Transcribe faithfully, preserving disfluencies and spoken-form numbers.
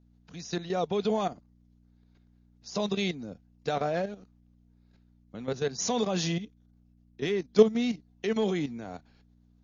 Priscilla Baudouin, Sandrine Darer, Mademoiselle Sandra J et Domi et Maureen.